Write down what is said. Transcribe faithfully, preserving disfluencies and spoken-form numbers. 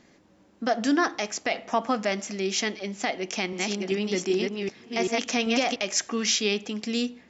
But do not expect proper ventilation inside the canteen during the day, as it can get excruciatingly